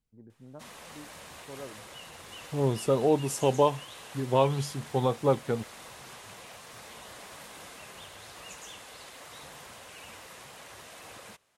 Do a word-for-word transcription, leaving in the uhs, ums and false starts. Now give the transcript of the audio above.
gibisinden bir sorarım. Oğlum sen orada sabah varmışsın konaklarken.